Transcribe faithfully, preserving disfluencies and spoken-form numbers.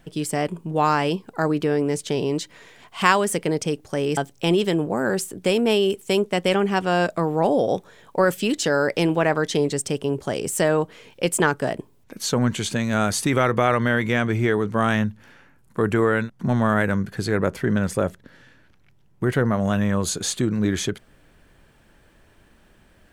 Like you said, why are we doing this change? How is it going to take place? And even worse, they may think that they don't have a, a role or a future in whatever change is taking place. So it's not good. That's so interesting. Uh, Steve Adubato, Mary Gamba here with Brian Brodeur. And one more item, because I got about three minutes left. We were talking about millennials, student leadership.